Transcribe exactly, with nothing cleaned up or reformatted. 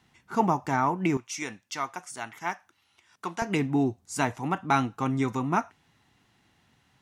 không báo cáo điều chuyển cho các dự án khác. Công tác đền bù, giải phóng mặt bằng còn nhiều vướng mắc.